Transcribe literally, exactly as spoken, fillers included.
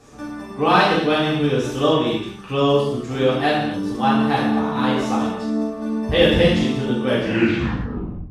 Grind the grinding wheel slowly to close the drill elements one hand by eyesight. Pay attention to the graduation.